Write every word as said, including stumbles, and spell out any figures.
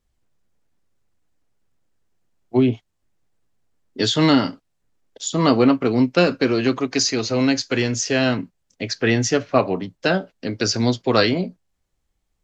Uy, es una, es una buena pregunta, pero yo creo que sí, o sea, una experiencia, experiencia favorita, empecemos por ahí.